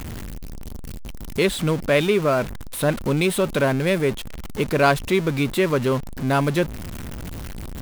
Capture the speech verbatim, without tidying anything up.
ਇਸ ਨੂੰ ਪਹਿਲੀ ਵਾਰ ਸੰਨ ਉੱਨੀ ਸੌ ਤਿਰਨਵੇਂ ਵਿੱਚ ਇੱਕ ਰਾਸ਼ਟਰੀ ਬਗ਼ੀਚੇ ਵਜੋਂ ਨਾਮਜ਼ਦ